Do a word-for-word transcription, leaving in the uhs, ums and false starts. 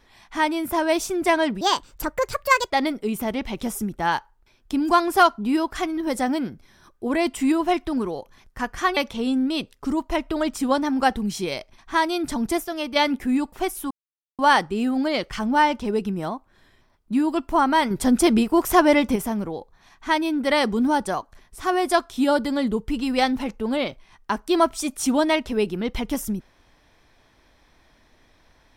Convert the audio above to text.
한인사회 신장을 위해 적극 협조하겠다는 의사를 밝혔습니다. 김광석 뉴욕 한인회장은 올해 주요 활동으로 각 한인의 개인 및 그룹 활동을 지원함과 동시에 한인 정체성에 대한 교육 횟수와 내용을 강화할 계획이며 뉴욕을 포함한 전체 미국 사회를 대상으로 한인들의 문화적, 사회적 기여 등을 높이기 위한 활동을 아낌없이 지원할 계획임을 밝혔습니다.